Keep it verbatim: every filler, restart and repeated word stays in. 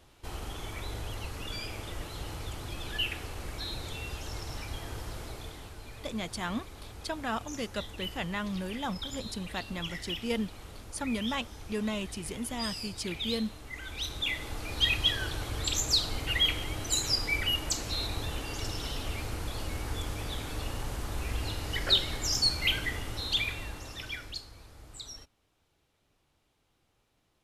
Tại Nhà Trắng, trong đó ông đề cập tới khả năng nới lỏng các lệnh trừng phạt nhằm vào Triều Tiên, song nhấn mạnh điều này chỉ diễn ra khi Triều Tiên